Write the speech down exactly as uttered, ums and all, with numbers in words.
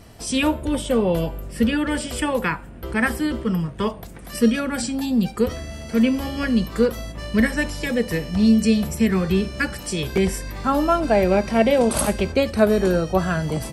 塩コショウ、すりおろし生姜、ガラスープの素、すりおろしにんにく、鶏もも肉、紫キャベツ、人参、セロリ、パクチーです。カオマンガイはタレをかけて食べるご飯です。